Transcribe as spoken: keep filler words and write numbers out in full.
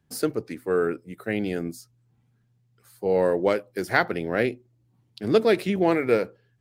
sympathy for Ukrainians for what is happening, right? It looked like he wanted to